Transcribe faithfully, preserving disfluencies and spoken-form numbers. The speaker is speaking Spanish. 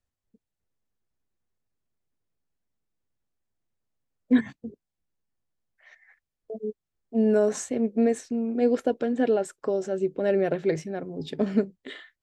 No sé, me, me gusta pensar las cosas y ponerme a reflexionar mucho.